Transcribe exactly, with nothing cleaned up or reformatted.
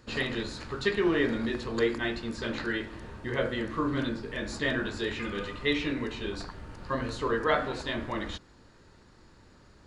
changes, particularly in the mid to late nineteenth century. You have the improvement and standardization of education, which is, from a historiographical standpoint,